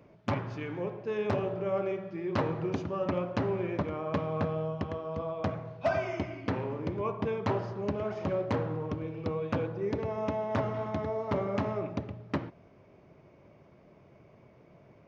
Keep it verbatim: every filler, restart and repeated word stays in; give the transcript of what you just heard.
Mi ćemo te odbraniti od dušmana tvojega. Volimo te Bosno naša domovino jedina.